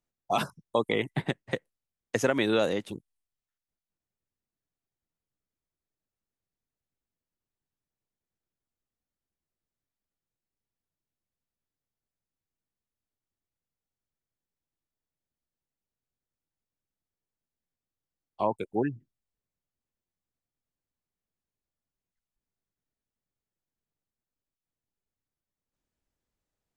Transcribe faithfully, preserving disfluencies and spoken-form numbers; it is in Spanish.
Ah, ok. Esa era mi duda, de hecho. Oh, qué cool.